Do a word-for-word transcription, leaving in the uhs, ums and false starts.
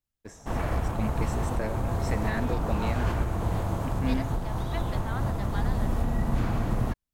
pues, es como que se está cenando, comiendo. Mira, si ya me empezaban a llamar a las